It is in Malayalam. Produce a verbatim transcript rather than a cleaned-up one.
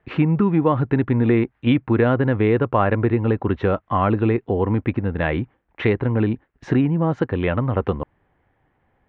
ഹിന്ദു വിവാഹത്തിന് പിന്നിലെ ഈ പുരാതന വേദ പാരമ്പര്യങ്ങളെക്കുറിച്ച് ആളുകളെ ഓർമ്മിപ്പിക്കുന്നതിനായി ക്ഷേത്രങ്ങളിൽ ശ്രീനിവാസ കല്യാണം നടത്തുന്നു.